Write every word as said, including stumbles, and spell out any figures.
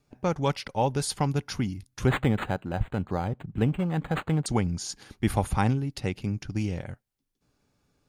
Catbird watched all this from the tree, twisting its head left and right, blinking and testing its wings, before finally taking to the air.